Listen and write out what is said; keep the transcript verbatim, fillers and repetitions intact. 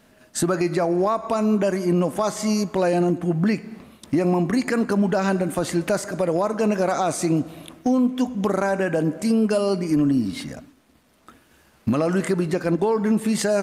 Sebagai jawaban dari inovasi pelayanan publik yang memberikan kemudahan dan fasilitas kepada warga negara asing untuk berada dan tinggal di Indonesia. Melalui kebijakan Golden Visa,